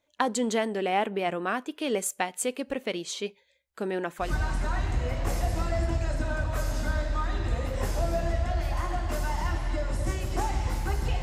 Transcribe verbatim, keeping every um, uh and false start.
aggiungendo le erbe aromatiche e le spezie che preferisci, come una foglia.